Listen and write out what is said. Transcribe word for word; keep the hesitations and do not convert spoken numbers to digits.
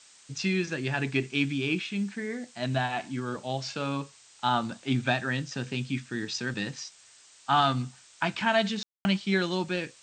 Two is that you had a good aviation career and that you were also um, a veteran. So thank you for your service. Um, I kind of just want to hear a little bit